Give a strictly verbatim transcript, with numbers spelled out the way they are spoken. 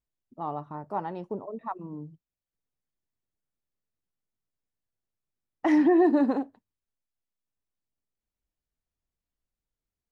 หรอเหรอคะก่อนหน้านี้คุณอ้นทำ